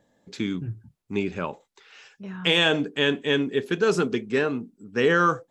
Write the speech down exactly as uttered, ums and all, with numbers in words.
to need help. Yeah. And, and, and if it doesn't begin there,